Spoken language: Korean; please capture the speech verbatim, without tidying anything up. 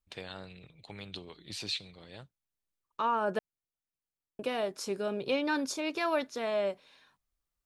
대한 고민도 있으신 거예요? 아, 네. 이게 지금 일 년 칠 개월째